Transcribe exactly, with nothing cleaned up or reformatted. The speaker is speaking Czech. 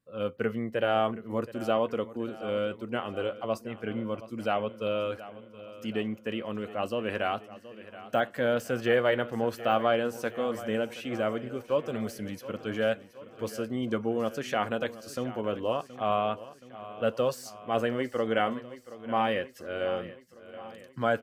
první teda World Tour závod roku, uh, Tour de Under a vlastně první World Tour závod uh, týdenní, který on dokázal vyhrát, tak uh, se z Jay Vina pomalu stává jeden z, jako, z nejlepších závodníků v pelotonu, musím říct, protože poslední dobou na co šáhne, tak to se mu povedlo a letos má zajímavý program, má jet, uh, má jet